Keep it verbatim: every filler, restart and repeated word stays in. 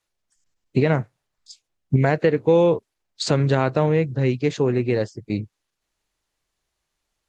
ठीक है ना। मैं तेरे को समझाता हूँ एक दही के शोले की रेसिपी।